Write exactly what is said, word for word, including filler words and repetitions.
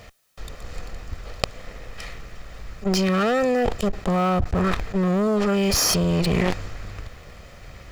Диана и папа, новая серия.